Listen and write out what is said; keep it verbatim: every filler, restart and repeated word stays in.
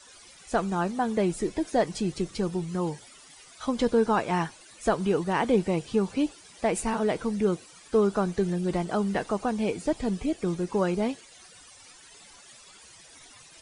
Giọng nói mang đầy sự tức giận chỉ trực chờ bùng nổ. Không cho tôi gọi à? Giọng điệu gã đầy vẻ khiêu khích. Tại sao lại không được? Tôi còn từng là người đàn ông đã có quan hệ rất thân thiết đối với cô ấy đấy.